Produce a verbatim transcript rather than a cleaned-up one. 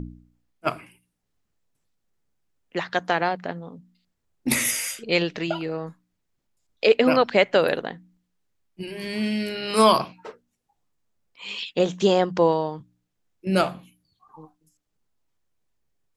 No. Las cataratas, ¿no? El río. E- Es un No. objeto, ¿verdad? Mm, No. El tiempo. No.